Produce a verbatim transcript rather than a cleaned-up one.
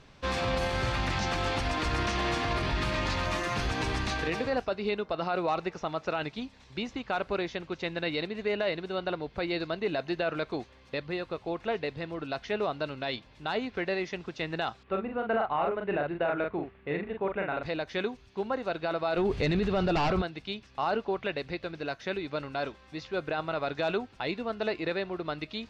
రెండు వేల పదిహేను పదహారు ఆర్థిక సంవత్సరానికి బీసీ కార్పొరేషన్ కు చెందిన ఎనిమిది వేల ఎనిమిది వందల ముప్పై ఐదు మంది లబ్ధిదారులకు డెబ్బై ఒక్క కోట్ల డెబ్బై మూడు లక్షలు అందనున్నాయి. నాయి ఫెడరేషన్ కు చెందిన తొమ్మిది వందల ఆరు మంది లబ్ధిదారులకు ఎనిమిది కోట్ల నలభై లక్షలు, కుమ్మరి వర్గాల వారు ఎనిమిది వందల ఆరు మందికి ఆరు కోట్ల డెబ్బై తొమ్మిది లక్షలు ఇవ్వనున్నారు. విశ్వ బ్రాహ్మణ వర్గాలు ఐదు వందల ఇరవై మూడు మందికి